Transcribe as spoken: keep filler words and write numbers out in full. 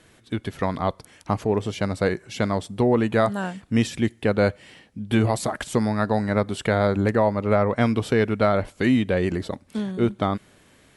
utifrån att han får oss att känna, sig, känna oss dåliga, Nej. misslyckade. Du har sagt så många gånger att du ska lägga av med det där och ändå så är du där, fy dig liksom. Mm. Utan